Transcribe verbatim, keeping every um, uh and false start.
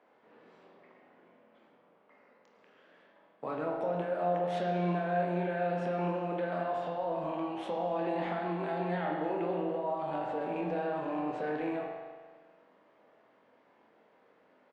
ولقد أرسلنا إلى ثمود أخاهم صالحا أن اعبدوا الله فإذا هم فريق